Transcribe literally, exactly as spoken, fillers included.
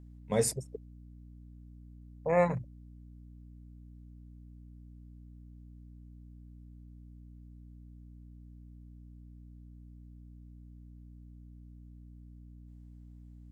Mas se você- é,